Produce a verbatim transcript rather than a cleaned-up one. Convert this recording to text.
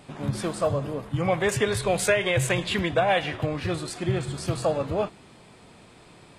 com o seu Salvador. E uma vez que eles conseguem essa intimidade com Jesus Cristo, seu Salvador,